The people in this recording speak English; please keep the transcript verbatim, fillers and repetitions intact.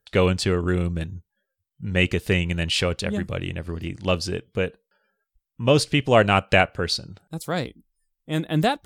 go into a room and make a thing and then show it to everybody, yeah. and everybody loves it. But most people are not that person. That's right. And and that